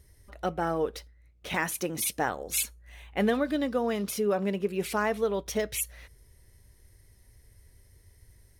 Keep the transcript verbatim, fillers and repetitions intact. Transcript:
about casting spells. And then we're going to go into, I'm going to give you five little tips